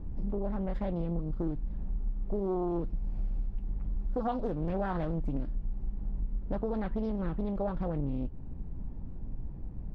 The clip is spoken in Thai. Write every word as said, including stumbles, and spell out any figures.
กูก็ทำได้แค่นี้มึงคือกูคือห้องอื่นไม่ว่างแล้วจริงๆอะแล้วกูก็นัดพี่นิ่มมาพี่นิ่มก็ว่างแค่วันนี้